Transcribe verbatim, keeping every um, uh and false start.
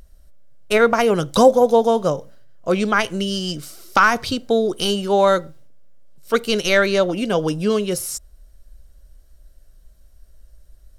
everybody on a go, go, go, go, go. Or you might need five people in your freaking area, you know, when you and your